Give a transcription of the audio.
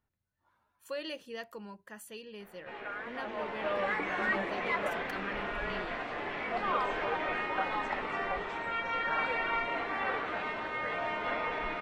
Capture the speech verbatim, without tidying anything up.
Fue elegida como Casey Leather, una blogger que regularmente lleva su cámara con ella.